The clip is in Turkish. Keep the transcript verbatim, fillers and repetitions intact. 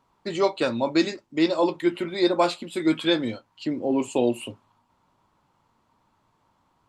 yokken Mabel'in beni alıp götürdüğü yere başka kimse götüremiyor. Kim olursa olsun.